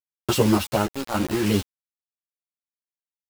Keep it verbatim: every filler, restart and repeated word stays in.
Sunnasta on yli.